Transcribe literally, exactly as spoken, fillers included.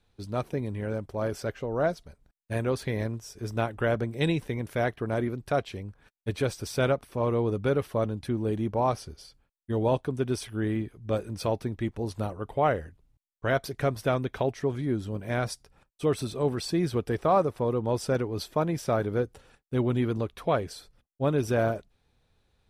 There's nothing in here that implies sexual harassment. Lando's hands is not grabbing anything. In fact, we're not even touching. It's just a set-up photo with a bit of fun and two lady bosses. You're welcome to disagree, but insulting people is not required. Perhaps it comes down to cultural views. When asked sources overseas what they thought of the photo, most said it was funny side of it. They wouldn't even look twice. One is that